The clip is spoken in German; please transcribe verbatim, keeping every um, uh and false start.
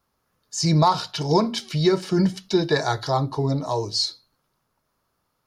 Sie macht rund vier Fünftel der Erkrankungen aus.